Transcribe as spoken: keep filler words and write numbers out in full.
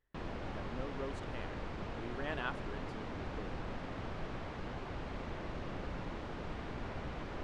Got no roast ham. We ran after it.